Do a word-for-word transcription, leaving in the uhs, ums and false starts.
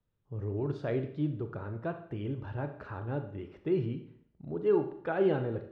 Road side की दुकान का तेल भरा खाना देखते ही मुझे उबकाई आने लगती है।